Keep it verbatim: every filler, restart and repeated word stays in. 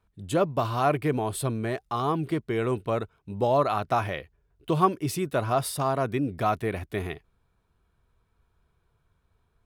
جب بہار کے موسم میں آم کے پیڑوں پر بور آتا ہے تو ہم اسی طرح سارا دن گاتے رہتے ہیں۔